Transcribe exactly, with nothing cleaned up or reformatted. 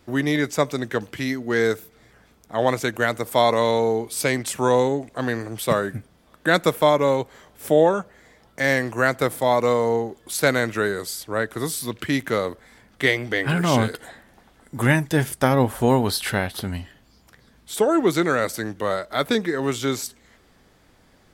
We needed something to compete with, I want to say Grand Theft Auto, Saints Row. I mean, I'm sorry, Grand Theft Auto four and Grand Theft Auto San Andreas, right? Because this is the peak of gangbanger I don't know. shit. Grand Theft Auto four was trash to me. Story was interesting, but I think it was just